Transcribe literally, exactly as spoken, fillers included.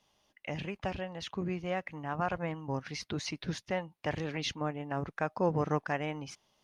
Herritarren eskubideak nabarmen murriztu zituzten terrorismoaren aurkako borrokaren izenean.